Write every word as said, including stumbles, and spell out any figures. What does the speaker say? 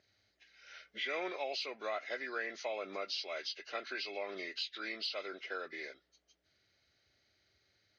Joan also brought heavy rainfall and mudslides to countries along the extreme southern Caribbean.